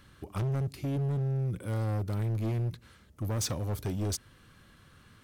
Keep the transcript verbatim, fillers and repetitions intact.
anderen Themen äh, dahingehend, du warst ja auch auf der I S